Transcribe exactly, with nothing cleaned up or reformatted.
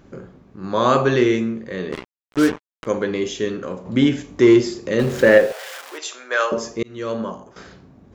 marbling, and a good combination of beef taste and fat which melts in your mouth.